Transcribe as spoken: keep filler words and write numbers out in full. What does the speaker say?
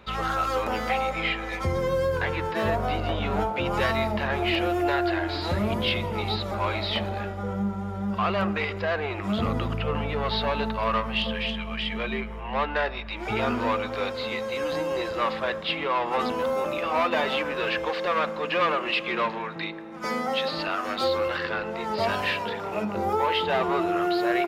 رفقای پیری شدیم. اگه دلت دیدی یهو بی دلیل تنگ شد نترس، هیچی نیست، پاییز شده. حالم بهتر این روزا. دکتر میگه با سالت آرامش داشته باشی، ولی ما ندیدیم، میگن وارداتیه. دیروز این نظافتچی آواز میخونی حال عجیبی داشت. گفتم از کجا آرامش گیر آوردی؟ چه سرمستانه خندید، سرشو تکون داد. باش دعوا دارم سر